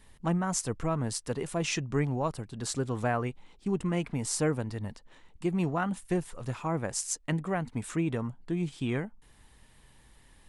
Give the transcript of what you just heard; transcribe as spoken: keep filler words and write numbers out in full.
My master promised that if I should bring water to this little valley, he would make me a servant in it, give me one-fifth of the harvests, and grant me freedom. Do you hear?"